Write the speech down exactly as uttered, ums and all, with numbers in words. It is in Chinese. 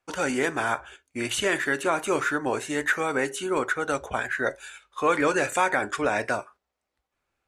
福特野马与现时较旧时某些车为肌肉车的款式和流在发展出来的。